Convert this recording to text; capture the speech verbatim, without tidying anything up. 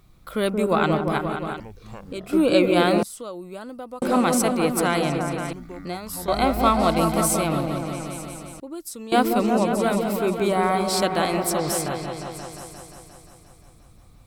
Krabi wa anopa. Edru ewia nso a owia no bebo kama se de taaye no. Nanso emfa hoden kese mo. Obetumi afamu obura mfefre bia nheda ntewsa.